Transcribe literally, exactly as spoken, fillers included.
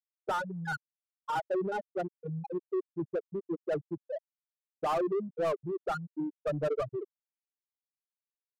Stamina. आतैना सन्मानित विषयी उपस्थित है गाइडिंग र भूतांकी संदर्भ है